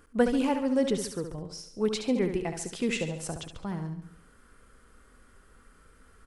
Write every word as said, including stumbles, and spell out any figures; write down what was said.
but he had religious scruples, which hindered the execution of such a plan.